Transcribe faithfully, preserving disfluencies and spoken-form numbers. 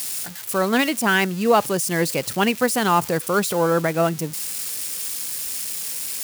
For a limited time, U Up listeners get twenty percent off their first order by going to